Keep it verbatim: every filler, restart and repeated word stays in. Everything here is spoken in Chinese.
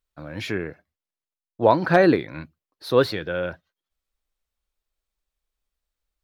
散文是王开岭所写的